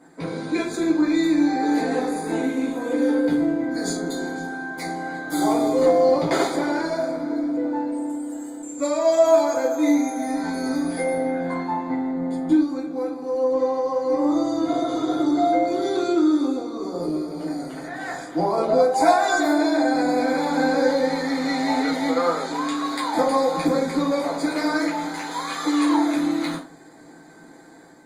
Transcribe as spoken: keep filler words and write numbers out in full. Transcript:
Yes, he will. Yes, he will. Listen to this. All the time, Lord, I need you to do it one more. One more time. Come on, praise the Lord tonight.